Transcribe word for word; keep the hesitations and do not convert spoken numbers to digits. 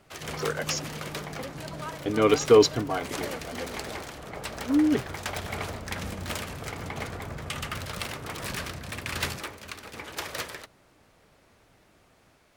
for X. And notice those combined together. Ooh.